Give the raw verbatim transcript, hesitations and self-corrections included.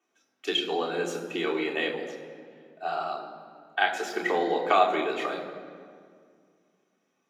digital and isn't P O E enabled. Um, access control or card readers, right?